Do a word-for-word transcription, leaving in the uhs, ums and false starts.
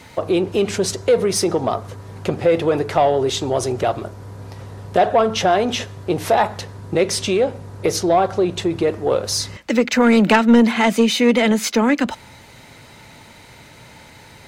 in interest every single month compared to when the Coalition was in government. That won't change. In fact, next year, it's likely to get worse. The Victorian government has issued an historic apology